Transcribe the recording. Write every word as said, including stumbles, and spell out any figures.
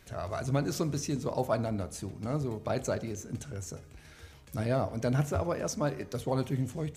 Also man ist so ein bisschen so aufeinander zu, ne? So beidseitiges Interesse. Naja, und dann hat sie aber erstmal, das war natürlich ein Feucht,